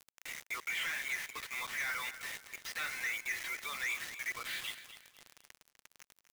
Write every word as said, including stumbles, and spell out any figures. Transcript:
i obejrzałem je z mocną ofiarą nieustannej, niestrudzonej wstydliwości.